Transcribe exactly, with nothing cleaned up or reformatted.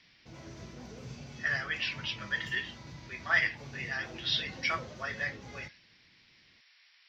Had our instruments permitted it, we may have been able to see the trouble way back when.